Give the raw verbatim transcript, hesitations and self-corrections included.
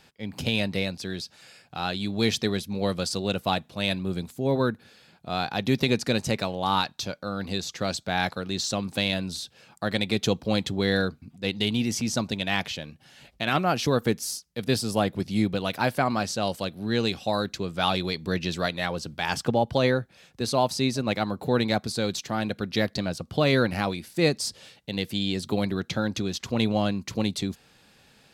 and canned answers. Uh, you wish there was more of a solidified plan moving forward. Uh, I do think it's going to take a lot to earn his trust back, or at least some fans are going to get to a point to where they, they need to see something in action. And I'm not sure if it's if this is like with you, but like I found myself like really hard to evaluate Bridges right now as a basketball player this offseason. Like I'm recording episodes trying to project him as a player and how he fits and if he is going to return to his twenty-one, twenty-two